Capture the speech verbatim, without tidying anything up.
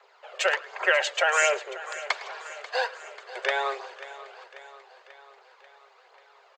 Turn, Chris, turn around. Down.